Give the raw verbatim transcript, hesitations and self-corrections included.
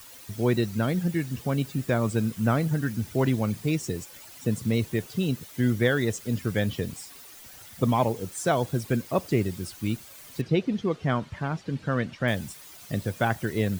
avoided nine hundred twenty-two thousand nine hundred forty-one cases since May fifteenth through various interventions. The model itself has been updated this week to take into account past and current trends and to factor in